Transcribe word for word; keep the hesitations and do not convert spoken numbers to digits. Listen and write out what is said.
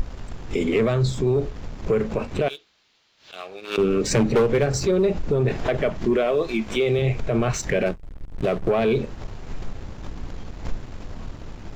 y llevan su cuerpo astral a un centro de operaciones donde está capturado y tiene esta máscara, la cual